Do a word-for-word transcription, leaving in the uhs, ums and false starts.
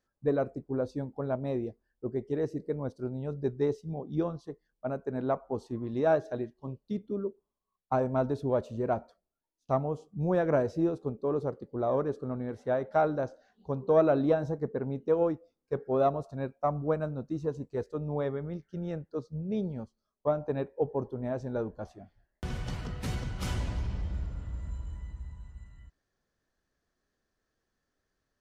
de la articulación con la media, lo que quiere decir que nuestros niños de décimo y once van a tener la posibilidad de salir con título, además de su bachillerato. Estamos muy agradecidos con todos los articuladores, con la Universidad de Caldas, con toda la alianza que permite hoy que podamos tener tan buenas noticias y que estos nueve mil quinientos niños puedan tener oportunidades en la educación.